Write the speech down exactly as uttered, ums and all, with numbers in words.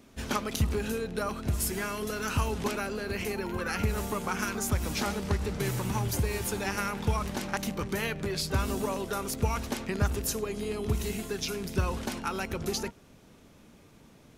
I'ma keep it hood though. See, I don't let her hoe, but I let her hit it. When I hit her from behind, it's like I'm trying to break the bed. From Homestead to the Heim Clark, I keep a bad bitch down the road, down the Spark. And after two A M we can hit the dreams though. I like a bitch that